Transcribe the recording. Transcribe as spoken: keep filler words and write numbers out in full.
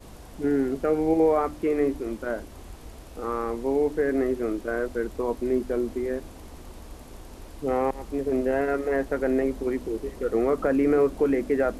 हम्म तब वो आपकी नहीं सुनता है। हाँ वो फिर नहीं सुनता है, फिर तो अपनी चलती है। हाँ आपने समझाया, मैं ऐसा करने की पूरी कोशिश करूंगा। कल ही मैं उसको लेके जाता